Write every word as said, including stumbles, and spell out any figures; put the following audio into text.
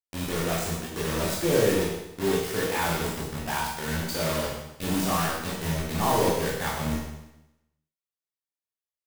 and they were less they were less good, we would trick out of the system faster. And so, and these aren't in, in all welfare account.